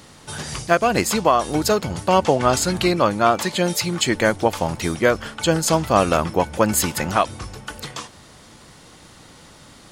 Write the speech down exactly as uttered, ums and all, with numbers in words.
艾巴尼斯話，澳洲同巴布亞新幾內亞即將簽署嘅國防條約將深化兩國軍事整合。